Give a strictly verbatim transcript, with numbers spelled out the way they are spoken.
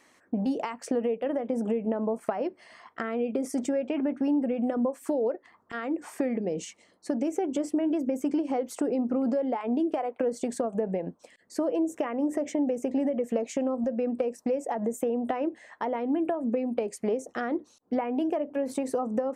deaccelerator, that is grid number five, and it is situated between grid number four and filled mesh. So this adjustment is basically helps to improve the landing characteristics of the beam. So in scanning section, basically the deflection of the beam takes place, at the same time alignment of beam takes place, and landing characteristics of the